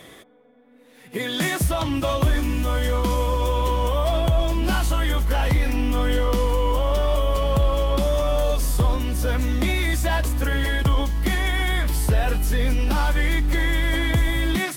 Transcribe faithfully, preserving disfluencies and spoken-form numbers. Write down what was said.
І лісом, долиною, нашою країною, сонце, місяць, три дубки, в серці навіки.